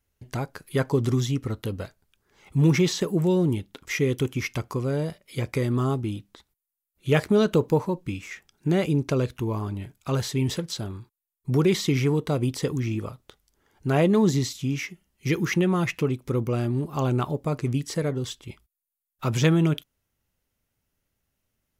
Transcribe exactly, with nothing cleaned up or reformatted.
tak jako druzí pro tebe. Můžeš se uvolnit, vše je totiž takové, jaké má být. Jakmile to pochopíš, ne intelektuálně, ale svým srdcem, budeš si života více užívat. Najednou zjistíš, že už nemáš tolik problémů, ale naopak více radosti. A břemeno